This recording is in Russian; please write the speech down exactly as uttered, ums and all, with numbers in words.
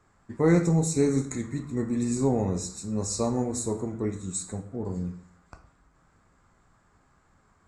И поэтому следует крепить мобилизованность на самом высоком политическом уровне.